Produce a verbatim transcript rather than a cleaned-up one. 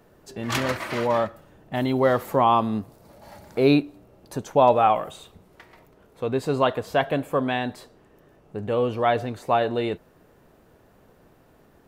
in here for anywhere from eight to twelve hours. So this is like a second ferment. The dough is rising slightly.